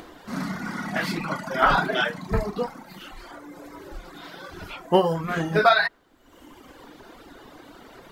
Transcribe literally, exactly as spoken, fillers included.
Actually, not that. Like, no, don't. Oh man.